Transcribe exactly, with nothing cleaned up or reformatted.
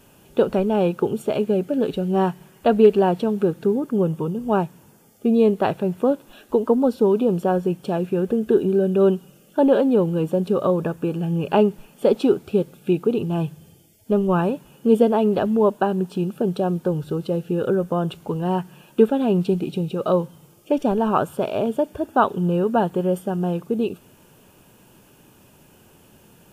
Động thái này cũng sẽ gây bất lợi cho Nga, đặc biệt là trong việc thu hút nguồn vốn nước ngoài. Tuy nhiên, tại Frankfurt cũng có một số điểm giao dịch trái phiếu tương tự như London. Hơn nữa, nhiều người dân châu Âu, đặc biệt là người Anh, sẽ chịu thiệt vì quyết định này. Năm ngoái, người dân Anh đã mua ba mươi chín phần trăm tổng số trái phiếu Eurobond của Nga được phát hành trên thị trường châu Âu. Chắc chắn là họ sẽ rất thất vọng nếu bà Theresa May quyết định